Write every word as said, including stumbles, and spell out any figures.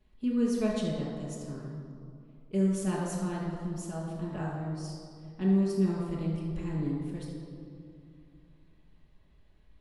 He was wretched at this time, ill-satisfied with himself and others, and was no fitting companion for